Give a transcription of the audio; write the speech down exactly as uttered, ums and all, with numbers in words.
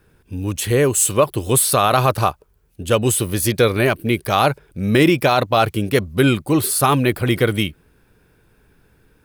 مجھے اس وقت غصہ آ رہا تھا جب اس وزیٹر نے اپنی کار میری کار پارکنگ کے بالکل سامنے کھڑی کر دی۔